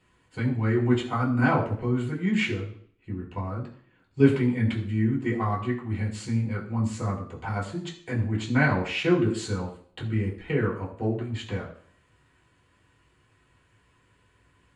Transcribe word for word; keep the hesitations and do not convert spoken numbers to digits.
"Same way in which I now propose that you should," he replied, lifting into view the object we had seen at one side of the passage, and which now showed itself to be a pair of folding steps.